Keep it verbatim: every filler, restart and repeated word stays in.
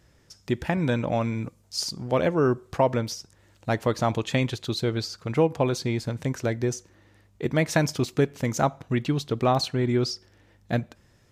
dependent on whatever problems, like, for example, changes to service control policies and things like this, it makes sense to split things up, reduce the blast radius, and